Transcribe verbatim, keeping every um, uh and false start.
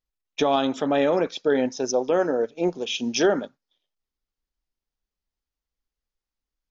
drawing from my own experience as a learner of English and German.